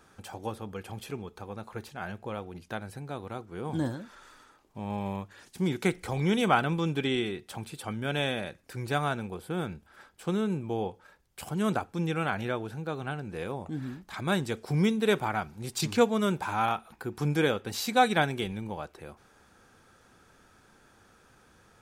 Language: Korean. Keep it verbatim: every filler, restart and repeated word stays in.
적어서 뭘 정치를 못하거나 그렇지는 않을 거라고 일단은 생각을 하고요. 네. 어, 지금 이렇게 경륜이 많은 분들이 정치 전면에 등장하는 것은 저는 뭐 전혀 나쁜 일은 아니라고 생각은 하는데요. 음흠. 다만 이제 국민들의 바람, 이제 지켜보는 바, 그 분들의 어떤 시각이라는 게 있는 것 같아요.